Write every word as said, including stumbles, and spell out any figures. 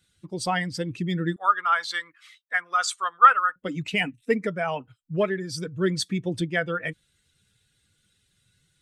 science and community organizing and less from rhetoric, but you can't think about what it is that brings people together and